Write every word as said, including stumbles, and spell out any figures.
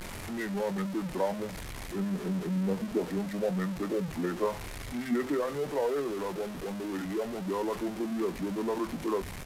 Y nuevamente entramos en, en, en una situación sumamente compleja. Y este año otra vez, ¿verdad? Cuando, cuando veíamos ya la consolidación de la recuperación